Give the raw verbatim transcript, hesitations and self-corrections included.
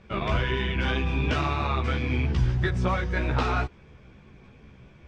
Einen Namen gezeugt hat.